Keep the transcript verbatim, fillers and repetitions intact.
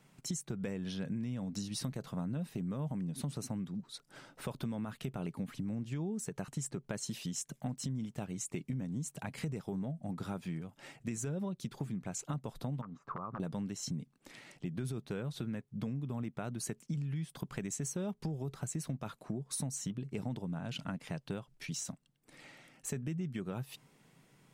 Artiste belge, né en dix-huit cent quatre-vingt-neuf et mort en mille neuf cent soixante-douze. Fortement marqué par les conflits mondiaux, cet artiste pacifiste, antimilitariste et humaniste a créé des romans en gravure, des œuvres qui trouvent une place importante dans l'histoire de la bande dessinée. Les deux auteurs se mettent donc dans les pas de cet illustre prédécesseur pour retracer son parcours sensible et rendre hommage à un créateur puissant. Cette B D biographie